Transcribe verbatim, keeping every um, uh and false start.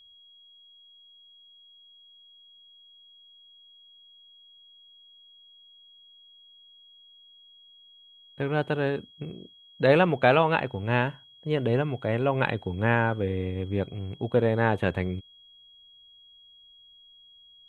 Thực ra ta thấy đấy là một cái lo ngại của Nga. Tất nhiên đấy là một cái lo ngại của Nga về việc Ukraine trở thành